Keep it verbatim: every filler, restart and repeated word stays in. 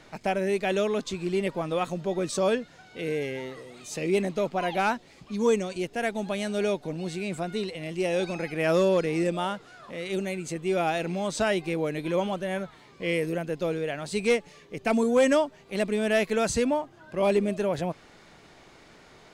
Las tardes de calor, los chiquilines, cuando baja un poco el sol, eh, se vienen todos para acá. Y bueno, y estar acompañándolo con música infantil en el día de hoy con recreadores y demás, eh, es una iniciativa hermosa y que bueno, y que lo vamos a tener eh, durante todo el verano. Así que está muy bueno, es la primera vez que lo hacemos, probablemente lo vayamos